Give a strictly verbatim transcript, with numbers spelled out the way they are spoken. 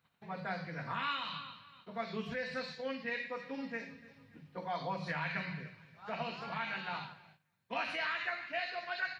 पता है कि हाँ। तो कहा दूसरे शख्स कौन थे? तो तुम थे। तो कहा गौसे आजम थे। कहो सुभान अल्लाह। गौसे आजम थे जो मदद